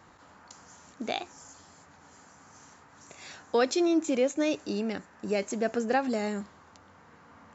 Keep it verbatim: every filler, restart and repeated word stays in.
Да. Очень интересное имя, я тебя поздравляю.